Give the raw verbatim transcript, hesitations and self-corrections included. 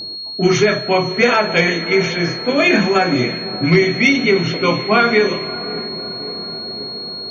Уже по пятой и шестой главе мы видим, что Павел